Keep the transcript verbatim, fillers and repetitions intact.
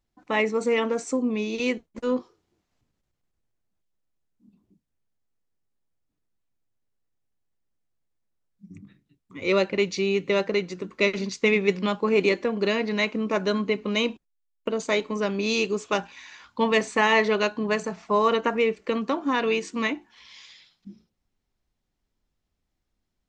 Mas você anda sumido. Eu acredito, eu acredito, porque a gente tem vivido numa correria tão grande, né, que não está dando tempo nem para sair com os amigos, para conversar, jogar conversa fora. Tá ficando tão raro isso, né?